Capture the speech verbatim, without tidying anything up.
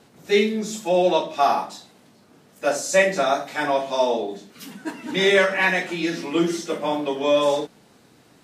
Things fall apart. The centre cannot hold. Mere anarchy is loosed upon the world.